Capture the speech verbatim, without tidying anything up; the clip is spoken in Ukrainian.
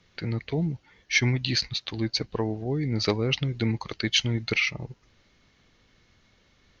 на тому, що ми дійсно столиця правової, незалежної, демократичної держави.